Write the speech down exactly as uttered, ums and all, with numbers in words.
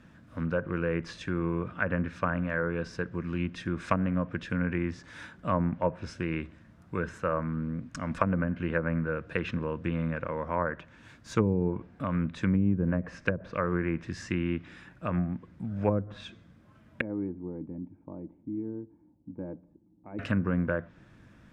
Um, that relates to identifying areas that would lead to funding opportunities, um, obviously with um, um, fundamentally having the patient well-being at our heart. So um, to me, the next steps are really to see um, what areas were identified here that I can bring back